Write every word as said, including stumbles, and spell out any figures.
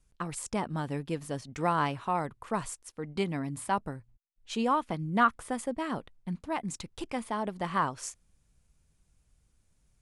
Our stepmother gives us dry, hard crusts for dinner and supper. She often knocks us about and threatens to kick us out of the house.